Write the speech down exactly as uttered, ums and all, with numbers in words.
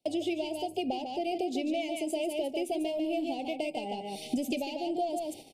राजू श्रीवास्तव की बात करें तो जिम में एक्सरसाइज करते समय उन्हें हार्ट अटैक आया, जिसके बाद उनको